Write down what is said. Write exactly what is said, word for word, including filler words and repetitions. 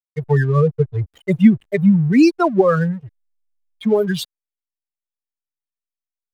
for you really quickly. If you if you read the word to understand